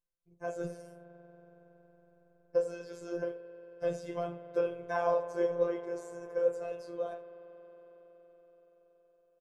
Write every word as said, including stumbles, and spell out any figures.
他是但是就是很很喜欢等到最后一个时刻才出来。